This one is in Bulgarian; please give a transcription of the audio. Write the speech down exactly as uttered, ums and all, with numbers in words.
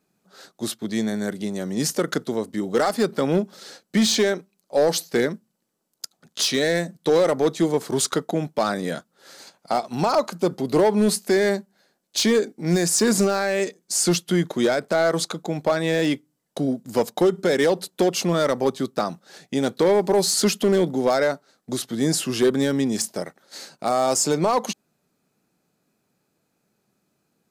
господин енергийния министър, като в биографията му пише още, че той е работил в руска компания. А малката подробност е, че не се знае също и коя е тая руска компания и в кой период точно е работил там. И на този въпрос също не отговаря господин служебния министър. А, след малко